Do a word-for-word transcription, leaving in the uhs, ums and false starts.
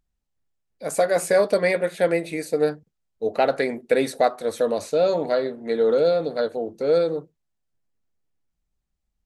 A saga Cell também é praticamente isso, né? O cara tem três, quatro transformação, vai melhorando, vai voltando.